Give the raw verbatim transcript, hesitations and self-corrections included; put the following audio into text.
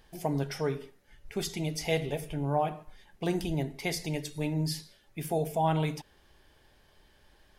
from the tree, twisting its head left and right, blinking and testing its wings before finally... T-